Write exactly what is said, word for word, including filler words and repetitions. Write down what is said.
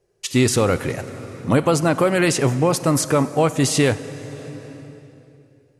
Почти сорок лет. Мы познакомились в бостонском офисе